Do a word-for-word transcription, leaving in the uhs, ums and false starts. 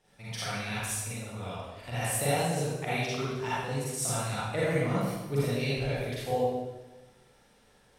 training apps in the world, and has thousands of age group athletes signing up every month with an imperfect form.